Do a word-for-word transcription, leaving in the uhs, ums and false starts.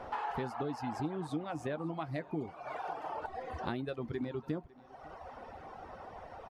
Fez dois vizinhos, um a zero no Marreco. Ainda no primeiro tempo.